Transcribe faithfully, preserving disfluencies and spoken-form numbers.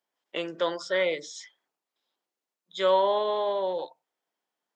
Entonces, yo